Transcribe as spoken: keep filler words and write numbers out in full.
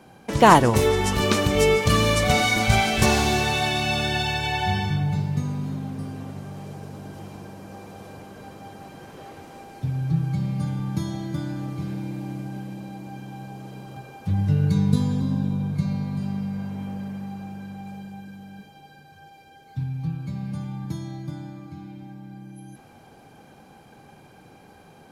Caro.